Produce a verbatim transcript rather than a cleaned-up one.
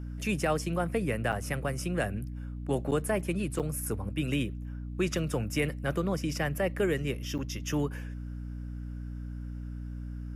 聚焦新冠肺炎的相关新闻。我国再添一宗死亡病例。卫生总监拿多诺西山在个人脸书指出，